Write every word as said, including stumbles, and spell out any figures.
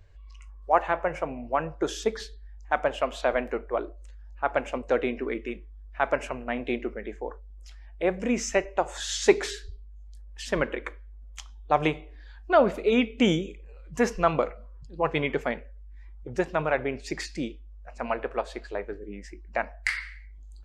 What happens from one to six happens from seven to twelve, happens from thirteen to eighteen, happens from nineteen to twenty-four. Every set of six symmetric. Lovely. Now if eighty, this number is what we need to find. If this number had been sixty, that's a multiple of six. Life is very easy. Done.